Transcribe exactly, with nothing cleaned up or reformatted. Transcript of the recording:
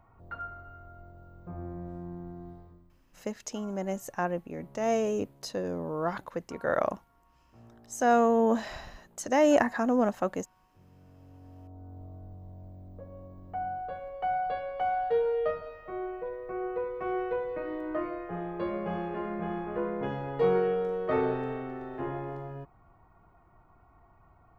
fifteen minutes out of your day to rock with your girl. So today I kind of want to focus